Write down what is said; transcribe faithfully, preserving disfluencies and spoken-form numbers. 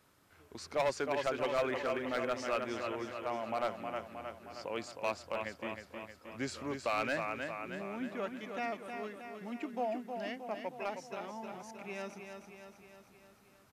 Os carros você deixar jogar lixo ali, mas graças a Deus hoje tá uma maravilha. Só espaço pra gente desfrutar, né? Muito, aqui tá foi muito bom, né? Pra população, as crianças.